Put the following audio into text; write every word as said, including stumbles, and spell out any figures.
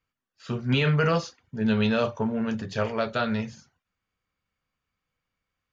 Sus miembros, denominados comúnmente charlatanes,